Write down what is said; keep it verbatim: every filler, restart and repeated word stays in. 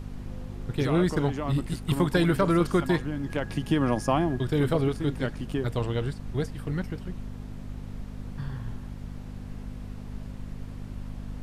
Ok, genre, oui, oui, c'est bon. Genre, il, il faut que tu ailles le faire de l'autre côté. Ça marche bien qu'à cliquer, mais j'en sais rien. Faut que tu ailles le faire de l'autre côté. Attends, je regarde juste. Où est-ce qu'il faut le mettre le truc?